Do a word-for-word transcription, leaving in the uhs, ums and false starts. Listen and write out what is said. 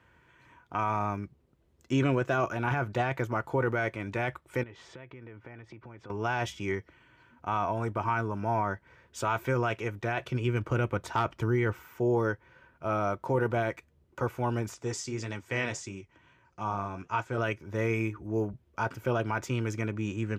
Um, even without, and I have Dak as my quarterback, and Dak finished second in fantasy points of last year, uh, only behind Lamar. So I feel like if Dak can even put up a top three or four uh, quarterback performance this season in fantasy, um, I feel like they will. I feel like my team is going to be even